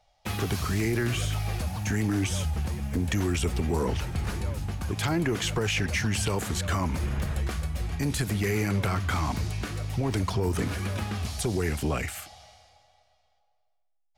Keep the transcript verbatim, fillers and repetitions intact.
For the creators, dreamers, and doers of the world, the time to express your true self has come. into the a m dot com. More than clothing, it's a way of life.